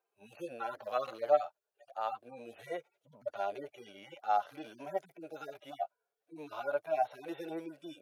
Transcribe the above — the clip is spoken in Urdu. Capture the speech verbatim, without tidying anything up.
مجھے ناگوار لگا کہ آپ نے مجھے بتانے کے لیے آخری لمحے تک انتظار کیا کہ مہارتیں آسانی سے نہیں ملتی.